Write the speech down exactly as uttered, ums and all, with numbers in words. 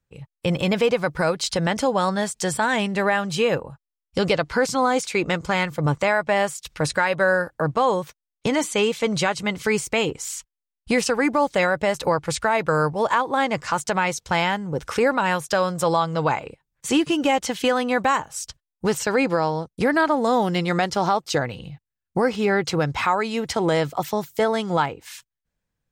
an innovative approach to mental wellness designed around you. You'll get a personalized treatment plan from a therapist, prescriber, or both in a safe and judgment-free space. Your Cerebral therapist or prescriber will outline a customized plan with clear milestones along the way, so you can get to feeling your best. With Cerebral, you're not alone in your mental health journey. We're here to empower you to live a fulfilling life.